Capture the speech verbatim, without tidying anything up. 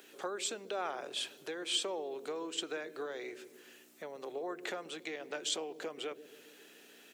person dies, their soul goes to that grave. And when the Lord comes again, that soul comes up